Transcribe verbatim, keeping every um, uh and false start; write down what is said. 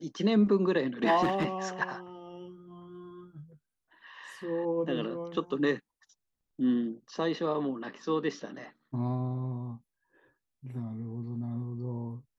いちねんぶんぐらいの量じゃないですか。そうだからちょっとね、うん、最初はもう泣きそうでしたね。ああ、なるほどなるほど。